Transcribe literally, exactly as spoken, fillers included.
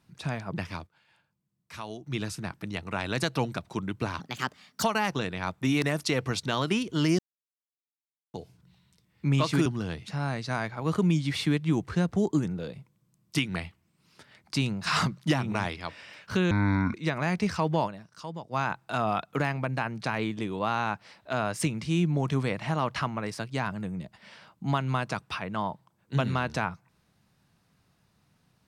ใช่ครับนะครับเขามีลักษณะเป็นอย่างไรและจะตรงกับคุณหรือเปล่านะครับข้อแรกเลยนะครับ the เอ็น เอฟ เจ personality live มีชีวิตเลยใช่ใช่ครับก็คือมีชีวิตอยู่เพื่อผู้อื่นเลยจริงไหมจริงครับอย่างไรครับคืออย่างแรกที่เขาบอกเนี่ยเขาบอกว่าแรงบันดาลใจหรือว่าสิ่งที่ motivate ให้เราทำอะไรสักอย่างหนึ่งเนี่ยมันมาจากภายนอกมันมาจาก